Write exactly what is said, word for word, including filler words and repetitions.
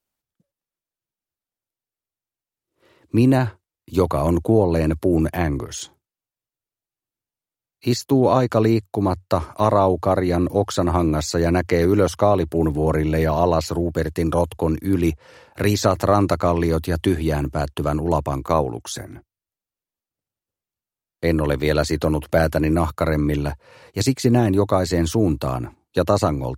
Minä, joka on kuolleen puun Angus. Istuu aika liikkumatta araukarjan oksanhangassa ja näkee ylös kaalipuun vuorille ja alas Rupertin rotkon yli, risat, rantakalliot ja tyhjään päättyvän ulapan kauluksen. En ole vielä sitonut päätäni nahkaremmillä, ja siksi näen jokaiseen suuntaan ja tasangolta